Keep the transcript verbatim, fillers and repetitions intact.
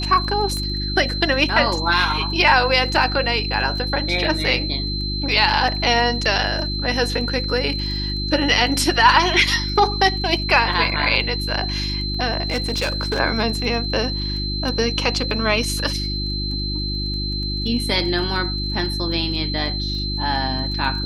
tacos. Like when we had, oh wow, yeah, we had taco night. You got out the French Very dressing, American. Yeah, and uh, my husband quickly put an end to that when we got uh-huh. married. It's a, uh, it's a joke. So that reminds me of the, of the ketchup and rice. He said no more Pennsylvania Dutch uh, chocolate.